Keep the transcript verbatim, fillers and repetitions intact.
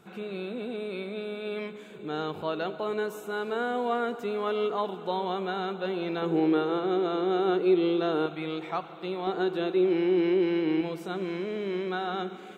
ما خلقنا السماوات والأرض وما بينهما إلا بالحق وأجل مسمى